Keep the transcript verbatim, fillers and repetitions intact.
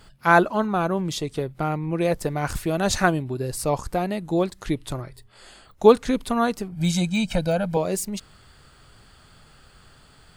الان معلوم میشه که مأموریت مخفیانش همین بوده، ساختن گولد کریپتونایت. گولد کریپتونایت ویژگی که داره باعث میشه